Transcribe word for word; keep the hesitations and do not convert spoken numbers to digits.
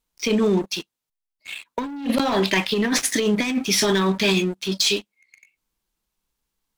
tenuti. Ogni volta che i nostri intenti sono autentici,